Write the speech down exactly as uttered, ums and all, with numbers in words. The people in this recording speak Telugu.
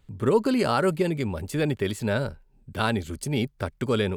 బ్రోకలీ ఆరోగ్యానికి మంచిదని తెలిసినా దాని రుచిని తట్టుకోలేను.